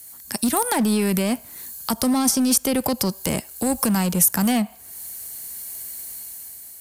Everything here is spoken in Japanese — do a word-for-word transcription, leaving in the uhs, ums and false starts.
いろんな理由で後回しにしてることって多くないですかね。